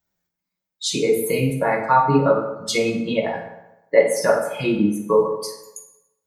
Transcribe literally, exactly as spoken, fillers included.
She is saved by a copy of "Jane Eyre" that starts Hades' bullet.